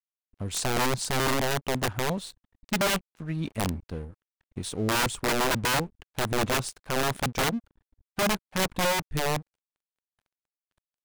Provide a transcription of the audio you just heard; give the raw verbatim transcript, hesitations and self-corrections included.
Our son summoned out of the house did not re-enter. His oars were about, having just come off a job, and the captain appeared